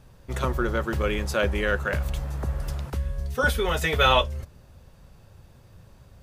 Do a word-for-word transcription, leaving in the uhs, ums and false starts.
and comfort of everybody inside the aircraft. First, we want to think about